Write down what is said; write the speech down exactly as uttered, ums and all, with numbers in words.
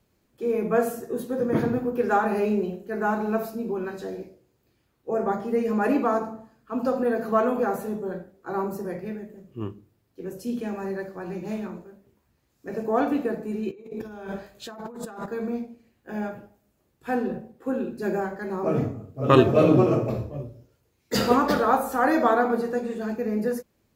कि बस उस पर तो मेरे ख्याल में कोई किरदार है ही नहीं, किरदार लफ्ज़ नहीं बोलना चाहिए। और बाकी रही हमारी बात, हम तो अपने रखवालों के आसरे पर आराम से बैठे हुए थे कि बस ठीक है हमारे रखवाले हैं यहाँ पर। मैं तो कॉल भी करती रही। एक शाहपुर चाकर में फल फुल जगह का नाम है, वहाँ पर रात साढ़े बारह बजे तक जो जहाँ के रेंजर्स